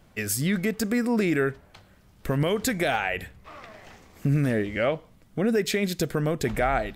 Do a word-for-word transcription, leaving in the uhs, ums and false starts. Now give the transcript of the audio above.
is you get to be the leader, promote to guide. There you go. When did they change it to promote to guide?